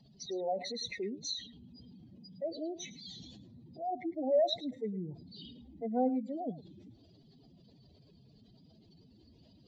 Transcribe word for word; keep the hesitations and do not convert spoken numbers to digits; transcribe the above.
He still likes the streets. Hey, Inch, a lot of people were asking for you and how you're doing.